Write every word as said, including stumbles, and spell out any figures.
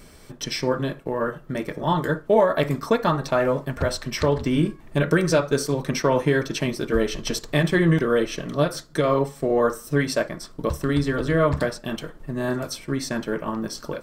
to shorten it or make it longer, or I can click on the title and press Control D, and it brings up this little control here to change the duration. Just enter your new duration. Let's go for three seconds. We'll go three zero zero and press enter, and then let's recenter it on this clip.